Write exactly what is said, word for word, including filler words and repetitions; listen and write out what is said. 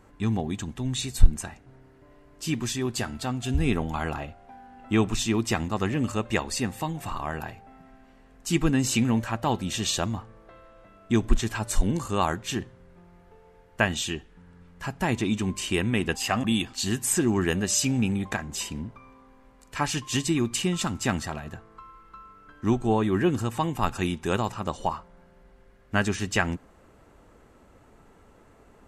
有某一种东西存在，既不是由讲章之内容而来，又不是由讲到的任何表现方法而来，既不能形容它到底是什么，又不知它从何而至，但是它带着一种甜美的强力，直刺入人的心灵与感情。它是直接由天上降下来的。如果有任何方法可以得到它的话，那就是讲